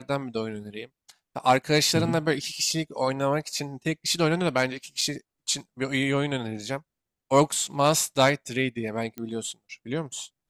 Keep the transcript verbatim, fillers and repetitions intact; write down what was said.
şeylerden bir de oyun önereyim. Hı hı. Arkadaşlarınla böyle iki kişilik oynamak için tek kişi de oynanıyor da bence iki kişi için bir iyi oyun önereceğim. Orcs Must Die üç diye belki biliyorsundur. Biliyor musun?